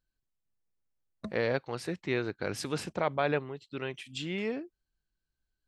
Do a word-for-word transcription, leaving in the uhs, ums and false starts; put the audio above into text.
É, com certeza, cara. Se você trabalha muito durante o dia,